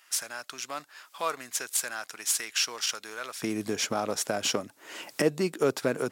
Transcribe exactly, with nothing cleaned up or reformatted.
szenátusban harmincöt szenátori szék sorsa dől el a félidős választáson. Eddig ötvenöt